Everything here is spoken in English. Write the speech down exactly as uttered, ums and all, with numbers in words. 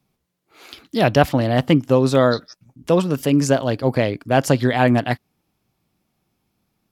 Yeah, definitely, and I think those are those are the things that, like, okay, that's like you're adding that ex